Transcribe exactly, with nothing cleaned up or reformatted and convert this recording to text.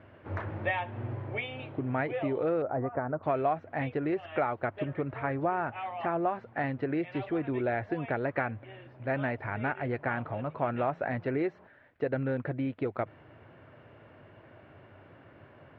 คุณไมค์ฟิลเออร์อัยการนครลอสแองเจลิสกล่าวกับชุมชนไทยว่าชาวลอสแองเจลิสจะช่วยดูแลซึ่งกันและกันและในฐานะอัยการของนครลอสแองเจลิสจะดำเนินคดีเกี่ยวกับ